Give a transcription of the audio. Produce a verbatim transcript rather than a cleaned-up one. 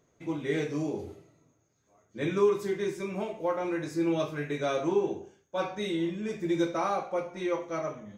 లేదు. నెల్లూరు సిటీ సింహం కోటంరెడ్డి శ్రీనివాసరెడ్డి గారు ప్రతి ఇల్లు తిరుగుతా ప్రతి ఒక్క